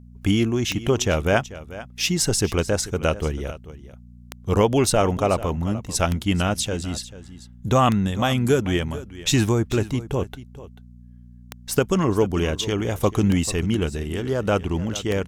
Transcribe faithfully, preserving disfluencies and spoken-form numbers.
copiii și tot ce avea și să se plătească datoria. Robul s-a aruncat la pământ, s-a închinat și a zis: Doamne, mai îngăduie-mă și-ți voi plăti tot. Stăpânul robului aceluia, făcându-i se milă de el, i-a dat drumul și i-a